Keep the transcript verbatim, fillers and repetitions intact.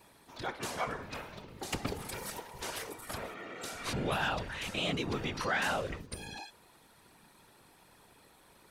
Wow, Andy would be proud.